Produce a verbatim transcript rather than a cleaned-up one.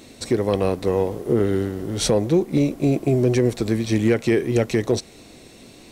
skierowana do y, sądu i, i, i będziemy wtedy wiedzieli, jakie, jakie